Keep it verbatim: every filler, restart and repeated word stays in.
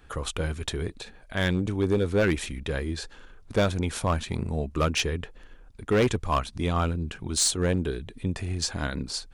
crossed over to it, and within a very few days, without any fighting or bloodshed, the greater part of the island was surrendered into his hands.